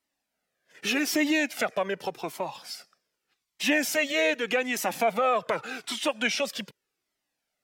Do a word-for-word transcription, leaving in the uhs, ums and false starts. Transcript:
J'ai essayé de faire par mes propres forces. J'ai essayé de gagner sa faveur par toutes sortes de choses qui